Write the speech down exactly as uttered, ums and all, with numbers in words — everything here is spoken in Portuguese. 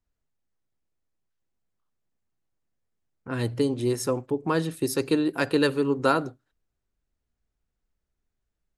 Ah, entendi. Esse é um pouco mais difícil. Aquele, aquele aveludado.